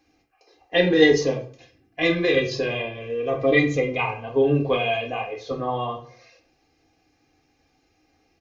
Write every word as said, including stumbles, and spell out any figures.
E invece, e invece l'apparenza inganna. Comunque, dai, sono